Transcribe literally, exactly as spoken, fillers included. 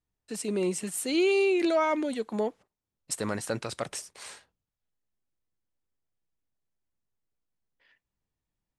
Entonces si me dices, sí, lo amo, yo como, este man está en todas partes.